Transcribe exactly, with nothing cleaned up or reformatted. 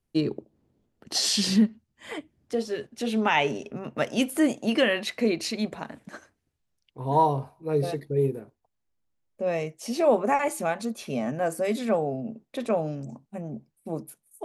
吃，就是就是买一买一次一个人吃可以吃一盘。哦，那也是对可以的。对，其实我不太喜欢吃甜的，所以这种这种很复复